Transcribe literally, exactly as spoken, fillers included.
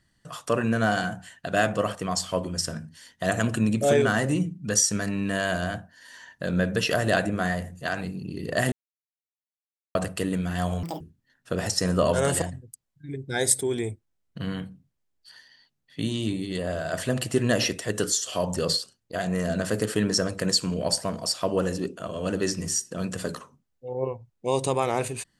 اختار ان انا ابقى قاعد براحتي مع اصحابي مثلا. يعني احنا ممكن نجيب فيلم ايوه. عادي، بس من ما يبقاش اهلي قاعدين معايا، يعني اهلي اقعد اتكلم معاهم، فبحس ان ده انا افضل يعني. فاهم انت عايز تقول ايه. مم. في آه، افلام كتير ناقشت حته الصحاب دي اصلا. يعني انا فاكر فيلم زمان كان اسمه اصلا اصحاب ولا زب... ولا بيزنس، لو انت فاكره. اه اه طبعا عارف الفيلم